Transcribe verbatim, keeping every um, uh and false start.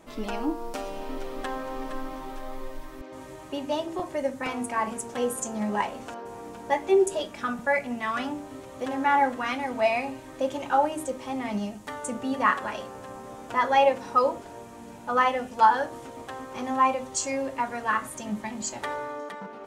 Camille? Be thankful for the friends God has placed in your life. Let them take comfort in knowing that no matter when or where, they can always depend on you to be that light. That light of hope, a light of love, and a light of true everlasting friendship.